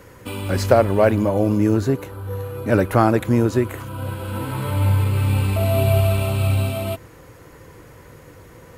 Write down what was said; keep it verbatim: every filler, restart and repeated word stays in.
I started writing my own music, electronic music.